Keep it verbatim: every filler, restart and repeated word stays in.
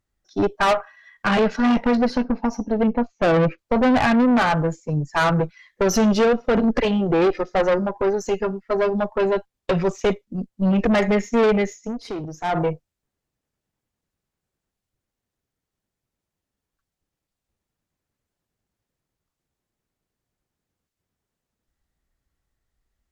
aqui e tal. Aí eu falei, ah, pode deixar que eu faça a apresentação. Eu fico toda animada, assim, sabe? Então, se um dia eu for empreender, for fazer alguma coisa, eu sei que eu vou fazer alguma coisa, eu vou ser muito mais nesse, nesse sentido, sabe?